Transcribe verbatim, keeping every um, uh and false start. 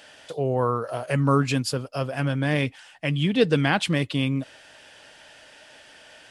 or uh, emergence of, of M M A. And you did the matchmaking